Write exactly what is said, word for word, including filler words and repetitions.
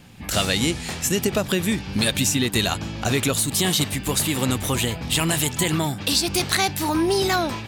Travailler, ce n'était pas prévu, mais Apicil était là. Avec leur soutien, j'ai pu poursuivre nos projets. J'en avais tellement. Et j'étais prêt pour mille ans.